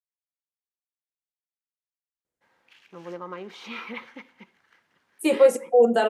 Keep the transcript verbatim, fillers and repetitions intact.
Non voleva mai uscire. Sì, poi si puntano